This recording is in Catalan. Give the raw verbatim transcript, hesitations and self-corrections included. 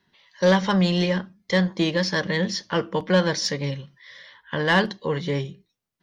La família té antigues arrels al poble d'Arsèguel, a l'Alt Urgell.